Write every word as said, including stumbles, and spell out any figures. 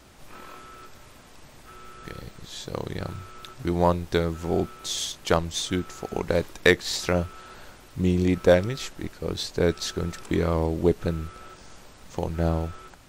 Okay, so yeah, we want the Volt's jumpsuit for that extra melee damage, because that's going to be our weapon for now.